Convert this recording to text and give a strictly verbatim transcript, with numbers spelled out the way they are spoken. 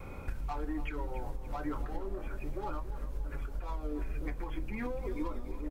haber hecho varios podios, así que bueno, el resultado es, es positivo y bueno,